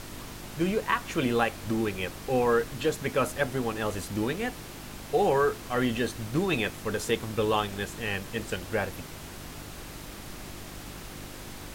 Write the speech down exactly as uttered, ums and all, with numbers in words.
Do you actually like doing it, or just because everyone else is doing it? Or are you just doing it for the sake of belongingness and instant gratification?